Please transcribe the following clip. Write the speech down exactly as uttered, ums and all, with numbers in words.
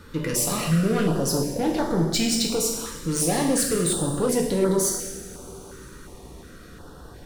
harmônicas ou contrapontísticas usadas pelos compositores